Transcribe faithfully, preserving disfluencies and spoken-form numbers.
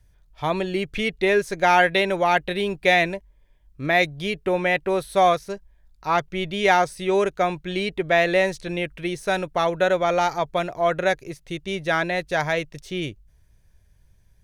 हम leafy tales garden watering कैन, Maggi tomato sauce आ PediaSure complete balanced nutrition powder वला अपन ऑर्डरक स्थिति जानय चाहैत छी।